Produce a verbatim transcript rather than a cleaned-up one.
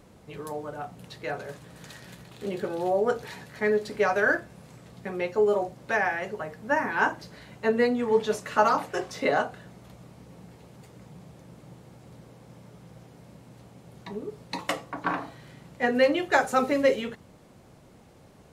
You roll it up together. And you can roll it kind of together and make a little bag like that, and then you will just cut off the tip. And then you've got something that you